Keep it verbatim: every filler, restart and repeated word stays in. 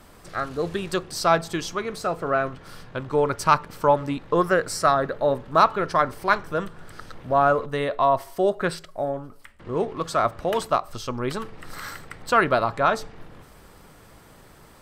And B Duck decides to swing himself around and go and attack from the other side of the map. Going to try and flank them while they are focused on... Oh, looks like I've paused that for some reason. Sorry about that, guys.